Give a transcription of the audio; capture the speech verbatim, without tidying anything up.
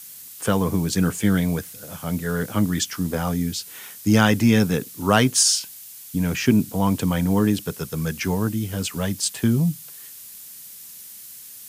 fellow who was interfering with uh, Hungary, Hungary's true values. The idea that rights, you know, shouldn't belong to minorities, but that the majority has rights too.